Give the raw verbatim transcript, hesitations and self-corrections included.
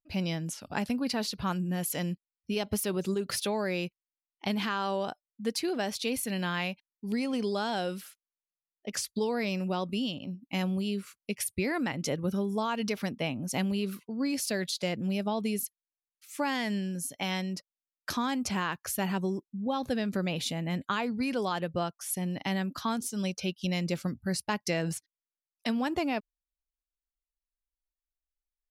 opinions. I think we touched upon this in the episode with Luke Story and how the two of us, Jason and I, really love exploring well-being. And we've experimented with a lot of different things and we've researched it. And we have all these friends and contacts that have a wealth of information. And I read a lot of books and, and I'm constantly taking in different perspectives. And one thing I